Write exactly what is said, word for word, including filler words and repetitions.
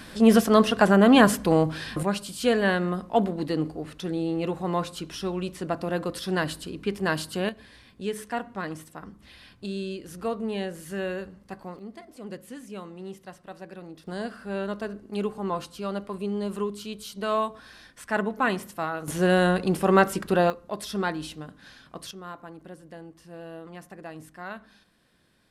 nie zostaną przekazane miastu. Właścicielem obu budynków, czyli nieruchomości przy ulicy Batorego trzynaście i piętnaście, jest Skarb Państwa. I zgodnie z taką intencją, decyzją ministra spraw zagranicznych, no te nieruchomości, one powinny wrócić do Skarbu Państwa. Z informacji, które otrzymaliśmy, otrzymała pani prezydent miasta Gdańska,